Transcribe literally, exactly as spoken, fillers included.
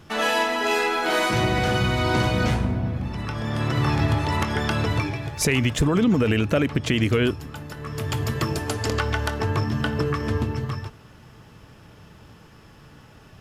செய்திச் சுருளில் முதலில் தலைப்புச் செய்திகள்.